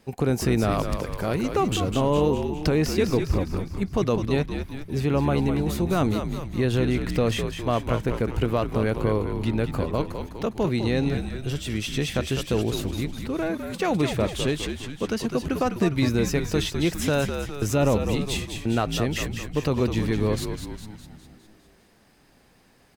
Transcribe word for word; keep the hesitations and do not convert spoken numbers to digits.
konkurencyjna apteka i dobrze, no to jest jego problem i podobnie z wieloma innymi usługami. Jeżeli ktoś ma praktykę prywatną jako ginekolog, to powinien rzeczywiście świadczyć te usługi, które chciałby świadczyć, bo to jest jego prywatny biznes. Jak ktoś nie chce zarobić na czymś, bo to godzi w jego